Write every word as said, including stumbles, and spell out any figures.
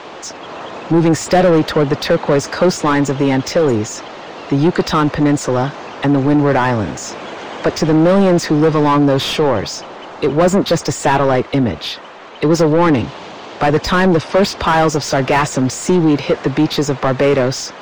moving steadily toward the turquoise coastlines of the Antilles, the Yucatan Peninsula, and the Windward Islands. But to the millions who live along those shores, it wasn't just a satellite image. It was a warning. By the time the first piles of sargassum seaweed hit the beaches of Barbados,